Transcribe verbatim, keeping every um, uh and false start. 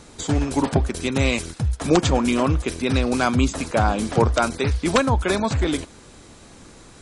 Es un grupo que tiene mucha unión, que tiene una mística importante y bueno, creemos que el